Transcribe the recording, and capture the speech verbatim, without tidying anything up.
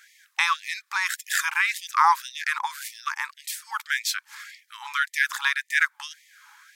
E L N pleegt geregeld aanvallen en overvallen en ontvoert mensen. Onder tijd geleden Dirk Bol